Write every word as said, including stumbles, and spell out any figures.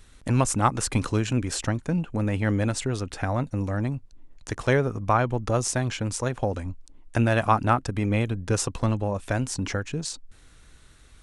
And must not this conclusion be strengthened when they hear ministers of talent and learning declare that the Bible does sanction slaveholding, and that it ought not to be made a disciplinable offense in churches?